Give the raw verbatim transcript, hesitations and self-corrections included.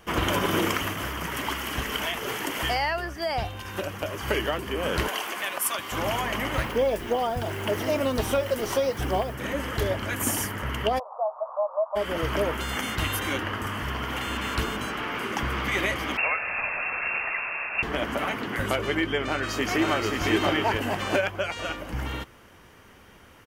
How was that? It's pretty grungy, eh? And it's so dry and everything. Yeah, it's dry, isn't it? It's even in the sea, in the sea it's dry. Yeah. yeah. It's... Wait, it's good. Look at that. Mate, we need eleven hundred c c, mate. C C,